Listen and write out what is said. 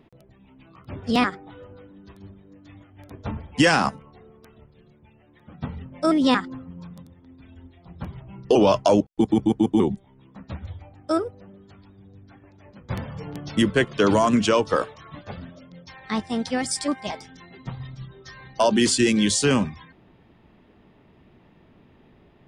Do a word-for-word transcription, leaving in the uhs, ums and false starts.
Yeah. Yeah. Oh yeah. Oh uh, oh ooh, ooh, ooh, ooh. Ooh? You picked the wrong Joker. I think you're stupid. I'll be seeing you soon.